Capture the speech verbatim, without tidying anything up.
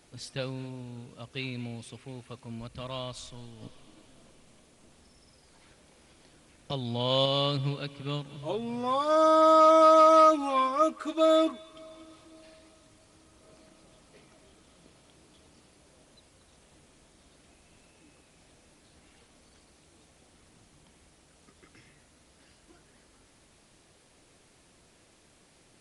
استووا أقيموا صفوفكم وتراصوا. الله أكبر الله أكبر.